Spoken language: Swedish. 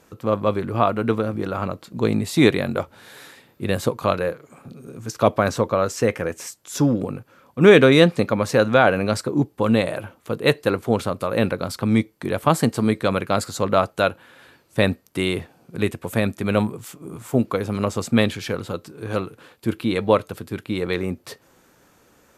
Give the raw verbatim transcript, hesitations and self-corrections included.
Vad, vad vill du ha? Då, då ville han att gå in i Syrien då, i den så kallade, skapa en så kallad säkerhetszon. Och nu är det egentligen, kan man säga, att världen är ganska upp och ner. För att ett telefonsamtal ändrar ganska mycket. Det fanns inte så mycket amerikanska soldater, femtio, lite på femtio, men de funkar ju som någon sorts människosköld, så att höll Turkiet borta, för Turkiet vill inte